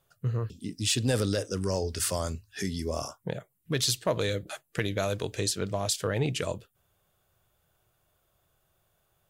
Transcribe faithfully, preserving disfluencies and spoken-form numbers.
Mm-hmm. You, you should never let the role define who you are. Yeah, which is probably a, a pretty valuable piece of advice for any job.